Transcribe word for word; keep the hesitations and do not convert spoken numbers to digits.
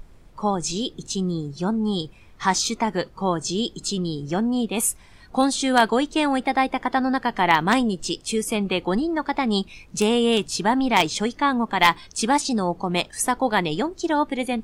コージーいちにーよんに、ハッシュタグコージーいちにーよんにです。今週はご意見をいただいた方の中から毎日抽選でごにんの方に ジェーエー 千葉みらいしょいかんごから千葉市のお米ふさこがねよんキロをプレゼント